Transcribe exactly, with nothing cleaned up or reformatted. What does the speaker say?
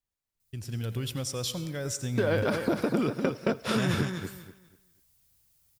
zehn Zentimeter Durchmesser ist schon ein geiles Ding. Ja, ja.